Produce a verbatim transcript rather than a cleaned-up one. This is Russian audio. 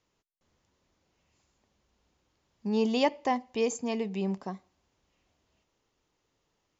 niletto песня любимка